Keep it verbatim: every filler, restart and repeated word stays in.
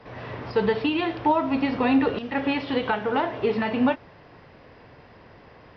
So the serial port which is going to interface to the controller is nothing but